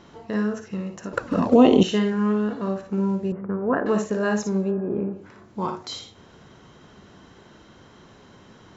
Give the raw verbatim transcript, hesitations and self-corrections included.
What else can we talk about? What genre of movies? What was the last movie that you watched?